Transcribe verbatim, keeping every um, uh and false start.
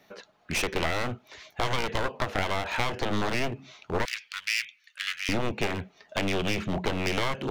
بشكل عام، هذا يتوقف على حالة المريض ورأي الطبيب الذي يمكن أن يضيف مكملات